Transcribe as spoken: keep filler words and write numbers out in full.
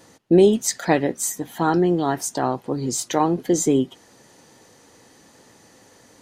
Meads credits the farming lifestyle for his strong physique.